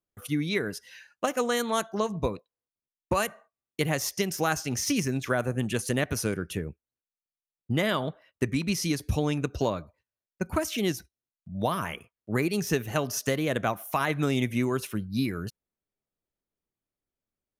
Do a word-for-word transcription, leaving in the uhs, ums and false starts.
a few years, like a landlocked love boat. But it has stints lasting seasons rather than just an episode or two. Now, the B B C is pulling the plug. The question is, why? Ratings have held steady at about five million viewers for years.